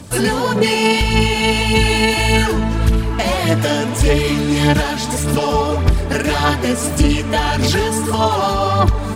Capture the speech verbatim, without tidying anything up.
Любил этот день, Рождество, радости, торжество.